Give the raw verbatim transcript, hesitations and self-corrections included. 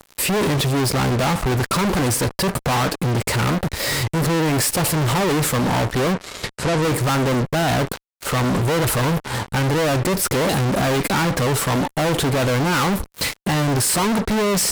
few interviews lined up with the companies that took part in the camp, including Stephen Holly from Opio, Fredrik van den Berg from Vodafone, Andrea Dutzke and Eric Eitel from All Together Now, and the song appears